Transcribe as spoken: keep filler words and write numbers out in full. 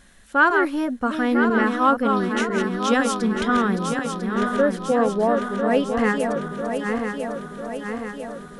Father hid behind the mahogany tree just in time. The First World War right past him.